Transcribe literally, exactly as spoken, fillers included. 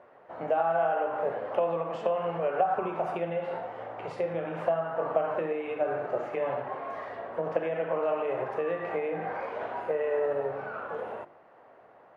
dar a los, todo lo que son las publicaciones que se realizan por parte de la Diputación. Me gustaría recordarles a ustedes que eh,